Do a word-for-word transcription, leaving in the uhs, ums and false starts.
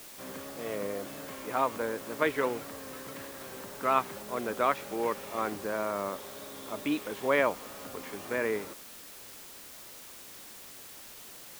Uh, you have the, the visual graph on the dashboard and uh, a beep as well, which was very